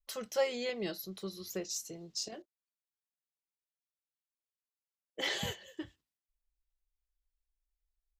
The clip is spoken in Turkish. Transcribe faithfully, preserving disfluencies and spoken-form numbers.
Turtayı yiyemiyorsun tuzlu seçtiğin için.